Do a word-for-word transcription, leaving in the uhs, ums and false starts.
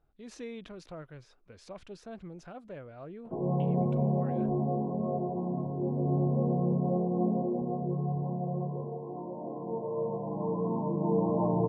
You see, Toastarchus, the softer sentiments have their value, even to a warrior.